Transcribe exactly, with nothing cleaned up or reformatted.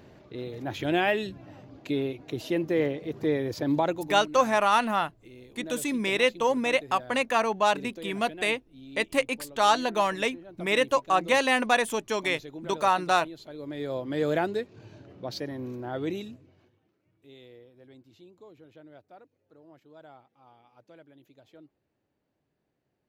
eh, nacional que, que siente este desembarco. ਗੱਲ ਤੋਂ ਹੈਰਾਨ ਹਾਂ ਕਿ ਤੁਸੀਂ ਮੇਰੇ ਤੋਂ ਮੇਰੇ ਆਪਣੇ ਕਾਰੋਬਾਰ ਦੀ ਕੀਮਤ ਤੇ ਇੱਥੇ ਇੱਕ ਸਟਾਲ ਲਗਾਉਣ ਲਈ ਮੇਰੇ ਤੋਂ ਆਗਿਆ ਲੈਣ ਬਾਰੇ ਸੋਚੋਗੇ। ਦੁਕਾਨਦਾਰ va a ser en abril eh, del veinticinco, yo ya no voy a estar, pero vamos a ayudar a, a, a toda la planificación